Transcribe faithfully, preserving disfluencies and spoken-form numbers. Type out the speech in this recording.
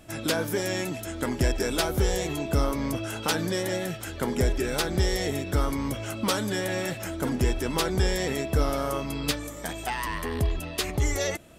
Loving, come get your loving, come. Honey, come get your honey, come. Money, come get your money, come.